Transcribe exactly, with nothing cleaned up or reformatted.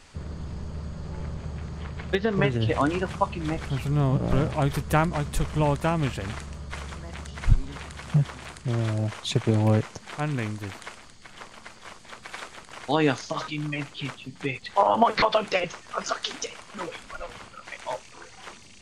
Where's a med kit? I need a fucking med kit. I don't know, but I did dam I took a lot of damage in. Yeah, should be alright. And Lane did. Oh, your fucking med kit, you bitch. Oh my god, I'm dead. I'm fucking dead. No way.